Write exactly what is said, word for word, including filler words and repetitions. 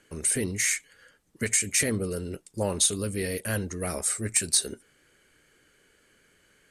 Finch, Richard Chamberlain, Laurence Olivier and Ralph Richardson.